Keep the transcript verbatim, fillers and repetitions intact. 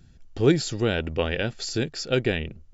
Place red by f six again.